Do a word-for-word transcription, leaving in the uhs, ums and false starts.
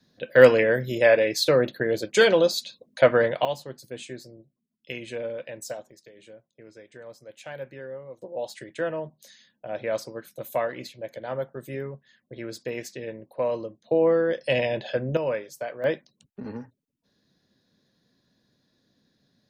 Earlier, he had a storied career as a journalist, covering all sorts of issues in Asia and Southeast Asia. He was a journalist in the China Bureau of the Wall Street Journal. Uh, he also worked for the Far Eastern Economic Review, where he was based in Kuala Lumpur and Hanoi. Is that right? Mm-hmm.